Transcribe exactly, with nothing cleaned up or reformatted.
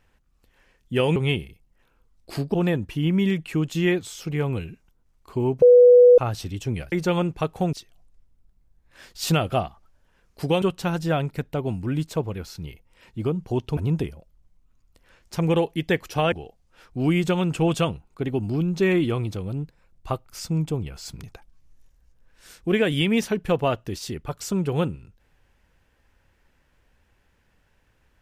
영웅이 국고낸 비밀 교지의 수령을 거부 사실이 중요하다. 의정은 박홍지 신하가 국왕조차 하지 않겠다고 물리쳐 버렸으니 이건 보통 아닌데요. 참고로 이때 좌고 우의정은 조정, 그리고 문제의 영의정은 박승종이었습니다. 우리가 이미 살펴봤듯이 박승종은